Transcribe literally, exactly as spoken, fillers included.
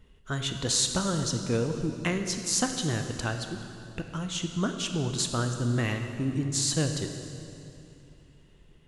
I should despise a girl who answered such an advertisement, but I should much more despise the man who inserted it.